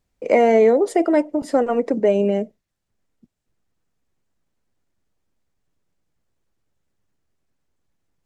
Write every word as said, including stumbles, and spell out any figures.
É, eu não sei como é que funciona muito bem, né?